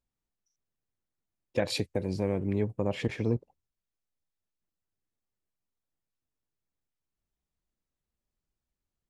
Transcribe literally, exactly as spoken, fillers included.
Gerçekten izlemedim. Niye bu kadar şaşırdın?